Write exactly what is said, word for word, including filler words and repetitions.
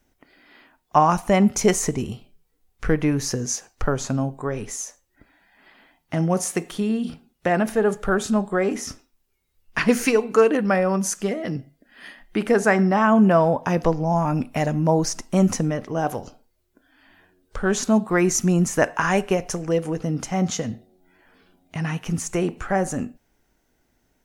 Authenticity produces personal grace. And what's the key benefit of personal grace? I feel good in my own skin because I now know I belong at a most intimate level. Personal grace means that I get to live with intention and I can stay present